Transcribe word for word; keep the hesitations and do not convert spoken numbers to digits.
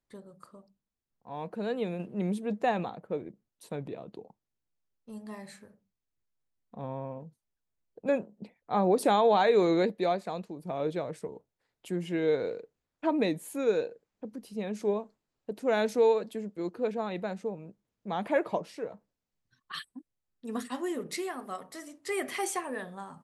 这个课，哦，可能你们你们是不是代码课算比较多？应该是。哦，那啊，我想我还有一个比较想吐槽的教授，就是他每次他不提前说，他突然说，就是比如课上到一半说我们马上开始考试。你们还会有这样的，这这也太吓人了。